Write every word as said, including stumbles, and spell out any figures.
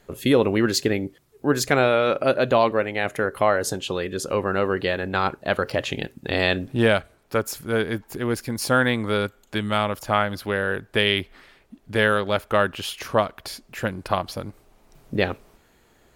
the field, and we were just getting, we're just kind of a, a dog running after a car essentially, just over and over again, and not ever catching it. And yeah, that's it. It was concerning the the amount of times where they their left guard just trucked Trenton Thompson. Yeah.